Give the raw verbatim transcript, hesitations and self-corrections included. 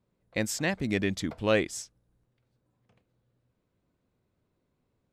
and snapping it into place.